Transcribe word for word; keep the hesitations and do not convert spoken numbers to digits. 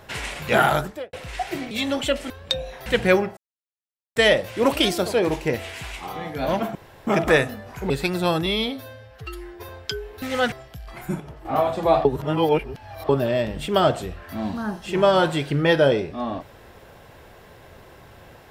야 그때 이진동 셰프 그때 배울 때 요렇게 있었어요. 요렇게 어? 그때 생선이 형님한테 아 맞춰봐. 그걸 보내. 심하지 어. 심하지 김메다이 어.